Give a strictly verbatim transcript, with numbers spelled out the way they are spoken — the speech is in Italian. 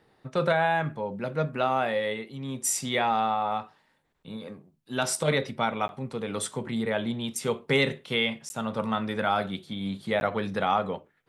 tanto tempo, bla bla bla, e inizia. in- La storia ti parla appunto dello scoprire all'inizio perché stanno tornando i draghi, chi, chi era quel drago.